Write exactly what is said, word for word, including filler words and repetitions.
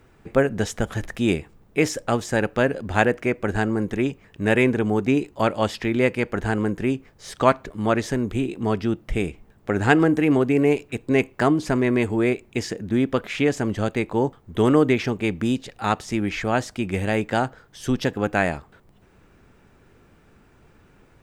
पर दस्तखत किए। इस अवसर पर भारत के प्रधानमंत्री नरेंद्र मोदी और ऑस्ट्रेलिया के प्रधानमंत्री स्कॉट मॉरिसन भी मौजूद थे। प्रधानमंत्री मोदी ने इतने कम समय में हुए इस द्विपक्षीय समझौते को दोनों देशों के बीच आपसी विश्वास की गहराई का सूचक बताया।